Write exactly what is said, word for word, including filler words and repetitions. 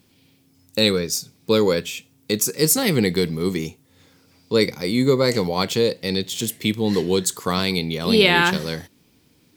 Anyways, Blair Witch. It's it's not even a good movie. Like, you go back and watch it, and it's just people in the woods crying and yelling yeah. at each other.